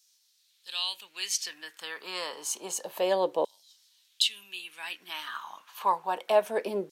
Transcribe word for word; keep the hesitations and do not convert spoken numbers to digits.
that all the wisdom that there is is available to me right now for whatever in